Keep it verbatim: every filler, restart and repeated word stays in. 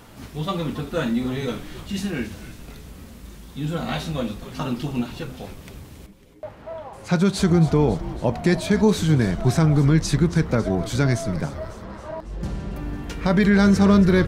보상금이 적당한 이유로 시세를 인수를 안 하신 건 다른 두 분은 하셨고. 사조 측은 또 업계 최고 수준의 보상금을 지급했다고 주장했습니다. 합의를 한 선원들의